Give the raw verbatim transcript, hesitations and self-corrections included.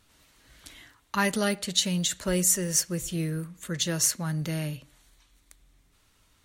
I'd like to change places with you for just one day.